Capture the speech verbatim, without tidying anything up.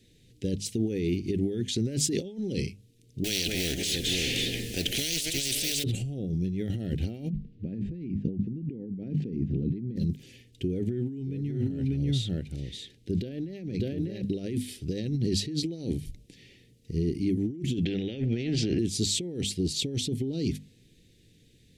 That's the way it works, and that's the only way it works. That Christ may feel at home in your heart. How? By faith. Open the door by faith. Let him in to every room in your heart in your heart house. The dynamic, dynamic of that life, then, is his love. It, it, rooted in love means it's the source, the source of life.